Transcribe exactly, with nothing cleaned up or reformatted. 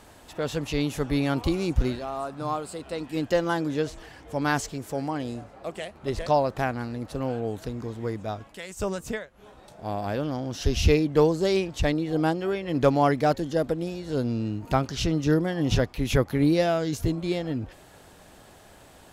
Express some change for being on T V, please. Uh, know how to say thank you in ten languages from asking for money. Okay. They okay. call it panhandling. It's an old, old thing, goes way back. Okay, so let's hear it. Uh, I don't know. Shei doze, Chinese and Mandarin, and domo arigato Japanese, and Dankeschön German, and Shakriya East Indian, and